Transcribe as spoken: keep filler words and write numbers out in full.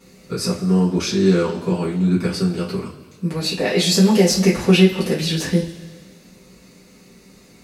Euh, certainement embaucher euh, encore une ou deux personnes bientôt là. Bon, super. Et justement, quels sont tes projets pour ta bijouterie ?